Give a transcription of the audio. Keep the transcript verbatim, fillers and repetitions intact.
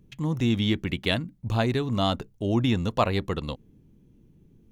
വിഷ്ണോദേവിയെ പിടിക്കാൻ ഭൈരവ് നാഥ് ഓടിയെന്ന് പറയപ്പെടുന്നു.